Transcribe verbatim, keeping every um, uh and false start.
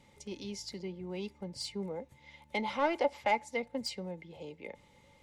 is to the U A E consumer and how it affects their consumer behavior.